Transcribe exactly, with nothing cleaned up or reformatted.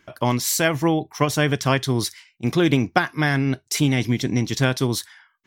on several crossover titles, including Batman, Teenage Mutant Ninja Turtles,